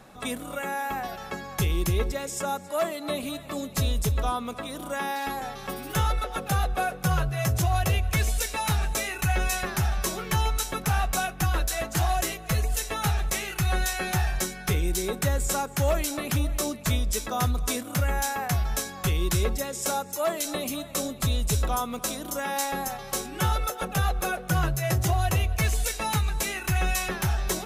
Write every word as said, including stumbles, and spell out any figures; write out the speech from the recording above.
गिर रहा तेरे जैसा कोई नहीं, तू चीज काम कर रहा है। नाम पता बता दे छोरी किस काम कर रहा है, तू नाम पता बता दे छोरी किस काम कर रहा है। तेरे जैसा कोई नहीं, तू चीज काम कर रहा है। तेरे जैसा कोई नहीं, तू चीज काम कर रहा है। नाम पता बता दे छोरी